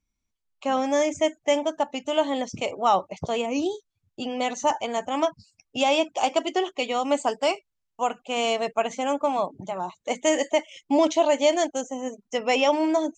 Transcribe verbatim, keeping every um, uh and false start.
que uno dice, tengo capítulos en los que, wow, estoy ahí inmersa en la trama, y hay, hay capítulos que yo me salté porque me parecieron como, ya va, este, este, mucho relleno, entonces yo veía unos